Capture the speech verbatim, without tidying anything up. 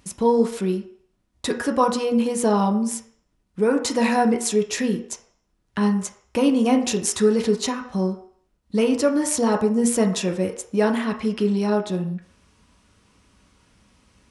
his palfrey, took the body in his arms, rode to the hermit's retreat, and, gaining entrance to a little chapel, laid on a slab in the centre of it the unhappy Guilliadun.